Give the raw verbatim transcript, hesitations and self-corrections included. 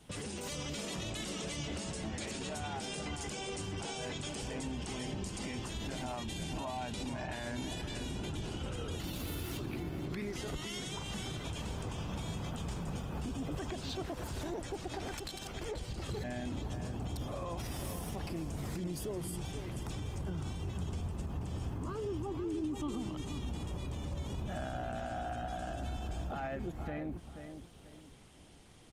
and, and oh fucking beanie sauce. Motherfucking beanie sauce. Uh, I think